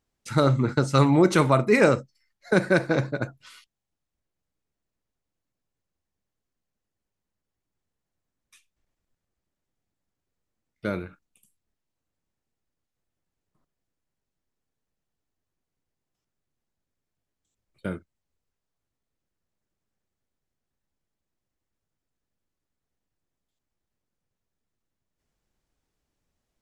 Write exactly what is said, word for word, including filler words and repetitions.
Son, son muchos partidos. Claro. Claro.